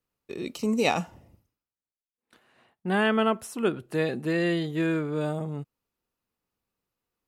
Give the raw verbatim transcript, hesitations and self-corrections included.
kring det? Nej, men absolut. Det, det är ju... Um...